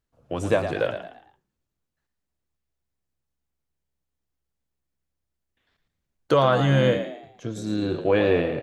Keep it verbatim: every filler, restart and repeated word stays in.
我是这样觉得。对啊，因为就是我也